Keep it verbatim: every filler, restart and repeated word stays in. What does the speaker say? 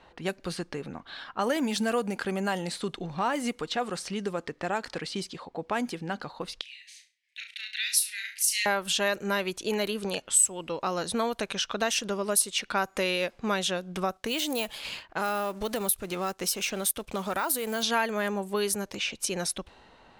як позитивно. Але Міжнародний кримінальний суд у Гаазі почав розслідувати теракт російських окупантів на Каховській ГЕС. Вже навіть і на рівні суду, але знову-таки шкода, що довелося чекати майже два тижні. Будемо сподіватися, що наступного разу, і, на жаль, маємо визнати, що ці наступні